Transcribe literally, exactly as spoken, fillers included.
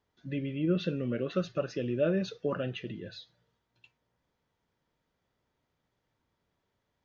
divididos en numerosas parcialidades o rancherías.